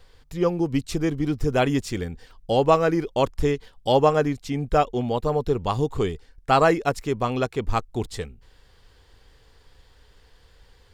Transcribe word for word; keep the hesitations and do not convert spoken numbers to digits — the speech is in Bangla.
ত্রিঅঙ্গ বিচ্ছেদের বিরুদ্ধে দাঁড়িয়েছিলেন, অবাঙালির অর্থে, অবাঙালির চিন্তা ও মতামতের বাহক হয়ে তারাই আজকে বাংলাকে ভাগ করছেন